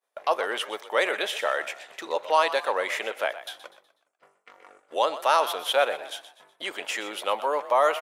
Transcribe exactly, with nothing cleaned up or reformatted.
others with greater discharge to apply decoration effects. one thousand settings. You can choose number of bars